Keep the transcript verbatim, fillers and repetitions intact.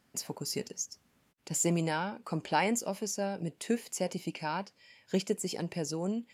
fokussiert ist. Das Seminar Compliance Officer mit TÜV-Zertifikat richtet sich an Personen,